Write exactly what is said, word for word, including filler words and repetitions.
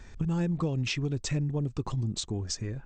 When I am gone, she will attend one of the convent schools here.